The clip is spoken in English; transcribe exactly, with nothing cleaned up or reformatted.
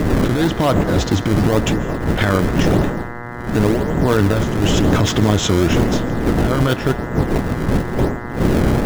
Today's podcast has been brought to you by Parametric. In a world where investors seek customized solutions, with Parametric,